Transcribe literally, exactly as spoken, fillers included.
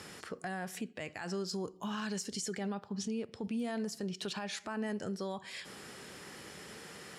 äh, Feedback. Also so, oh, das würde ich so gerne mal probieren, das finde ich total spannend und so.